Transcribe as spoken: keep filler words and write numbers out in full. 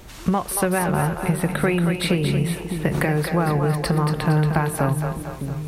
Mozzarella is a creamy cheese that goes well with tomato and basil.